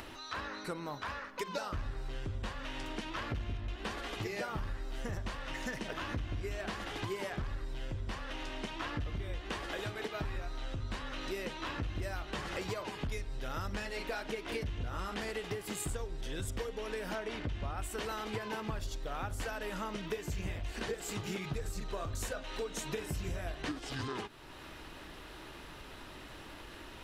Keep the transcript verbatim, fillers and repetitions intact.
Come on, get down. Get down. Yeah, yeah. Okay, are y'all ready about it? Yeah, yeah. Hey yo, get down, मैंने कहा कि get down मेरे देसी soldiers, कोई बोले हरी पा सलाम या नमस्कार, सारे हम देसी हैं, देसी घी देसी पक सब कुछ देसी है, देसी है।